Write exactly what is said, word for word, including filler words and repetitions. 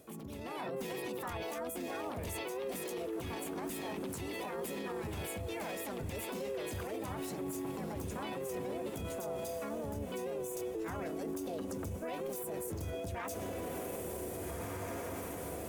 Below fifty-five thousand dollars. This vehicle has less than two thousand miles. Here are some of this vehicle's great options. Electronic stability control, alloy wheels, power liftgate, brake assist, traction.